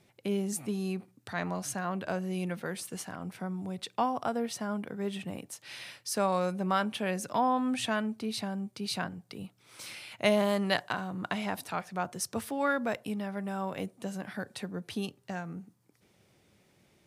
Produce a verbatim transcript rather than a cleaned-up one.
is the primal sound of the universe, the sound from which all other sound originates. So the mantra is Om Shanti Shanti Shanti. And um, I have talked about this before, but you never know. It doesn't hurt to repeat. Um,